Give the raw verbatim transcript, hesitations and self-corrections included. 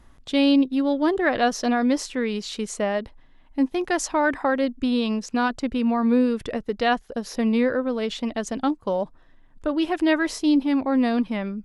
"Jane, you will wonder at us and our mysteries," she said, "and think us hard-hearted beings not to be more moved at the death of so near a relation as an uncle, but we have never seen him or known him.